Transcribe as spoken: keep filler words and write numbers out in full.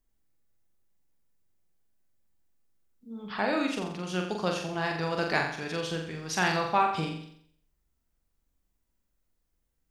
嗯，还有一种就是不可重来给我的感觉，就是比如像一个花瓶。